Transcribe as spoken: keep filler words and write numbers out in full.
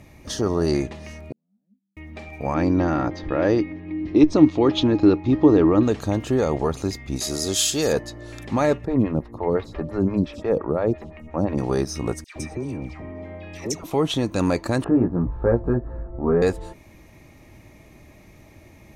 Actually, why not, right? It's unfortunate that the people that run the country are worthless pieces of shit. My opinion, of course. It doesn't mean shit, right? Well, anyways, so let's continue. It's unfortunate that my country is infested with